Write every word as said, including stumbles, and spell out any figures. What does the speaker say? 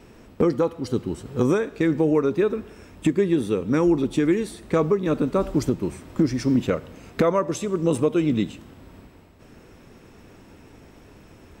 është datë kushtetuese. Dhe kemi pohuar dhe tjetër që K Q Z me urdhër të qeverisë ka bërë një atentat kushtetues. Ky është shumë i qartë. Ka marrë përsipër të mos zbatoj një ligj.